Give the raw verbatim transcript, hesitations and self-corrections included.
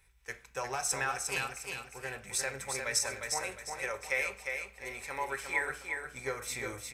the, the less amount of ink, we're going to do seven twenty by seven twenty, hit OK, and then you come over here, you go to